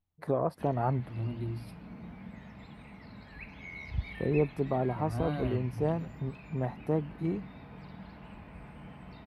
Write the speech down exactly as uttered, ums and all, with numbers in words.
فكرة أصلا عنده إنجليزي. فهي بتبقى على حسب تمام. الإنسان م- محتاج إيه